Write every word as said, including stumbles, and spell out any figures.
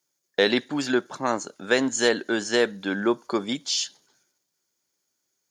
Elle épouse le prince Wenzel Eusèbe de Lobkowicz.